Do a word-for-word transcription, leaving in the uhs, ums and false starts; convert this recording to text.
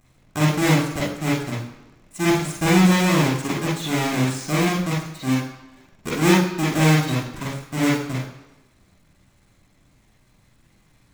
Again, spectator, seems so narrow to literary or sole posture, but with the agent past theatre.